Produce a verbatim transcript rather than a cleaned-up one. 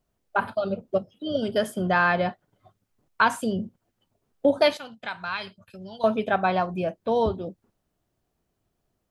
Particularmente gosto muito, assim, da área. Assim, por questão de trabalho, porque eu não gosto de trabalhar o dia todo,